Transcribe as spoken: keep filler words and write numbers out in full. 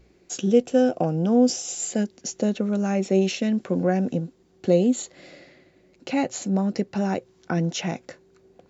little or no sterilisation programme in place cats multiplied unchecked